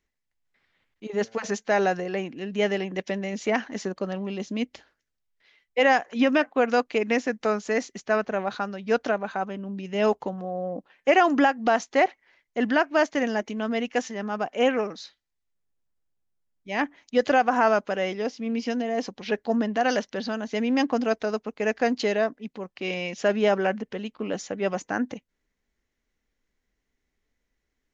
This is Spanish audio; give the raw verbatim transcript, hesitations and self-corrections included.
Y después está la del Día de la Independencia, ese con el Will Smith. Era, yo me acuerdo que en ese entonces estaba trabajando, yo trabajaba en un video como, era un blockbuster. El blockbuster en Latinoamérica se llamaba Errors, ¿ya? Yo trabajaba para ellos y mi misión era eso, pues recomendar a las personas. Y a mí me han contratado porque era canchera y porque sabía hablar de películas, sabía bastante.